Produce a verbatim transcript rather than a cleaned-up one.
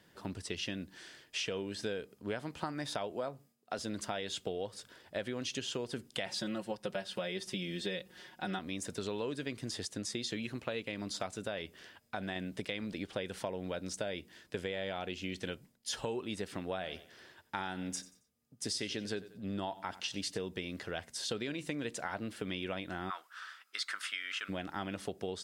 competition shows that we haven't planned this out well as an entire sport. Everyone's just sort of guessing of what the best way is to use it, and that means that there's a load of inconsistency. So you can play a game on Saturday, and then the game that you play the following Wednesday, the V A R is used in a totally different way, and decisions are not actually still being correct. So the only thing that it's adding for me right now is confusion when I'm in a football